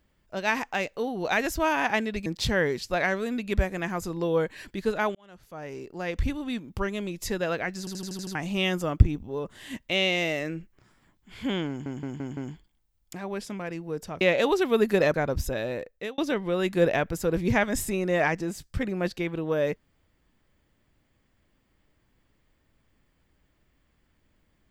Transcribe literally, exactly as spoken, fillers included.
Like I, I, oh, I just why I need to get in church. Like I really need to get back in the house of the Lord because I want to fight. Like people be bringing me to that. Like I just put my hands on people, and hmm, I wish somebody would talk. Yeah, it was a really good episode. I got upset. It was a really good episode. If you haven't seen it, I just pretty much gave it away.